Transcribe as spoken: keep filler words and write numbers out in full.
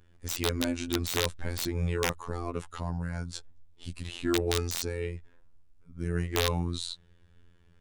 As he imagined himself passing near a crowd of comrades, he could hear one say, "There he goes."